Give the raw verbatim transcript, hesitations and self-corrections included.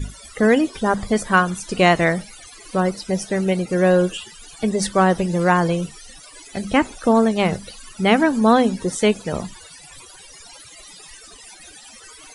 Curly clapped his hands together, writes Mister Minnie-the-Roach in describing the rally, and kept calling out, "Never mind the signal."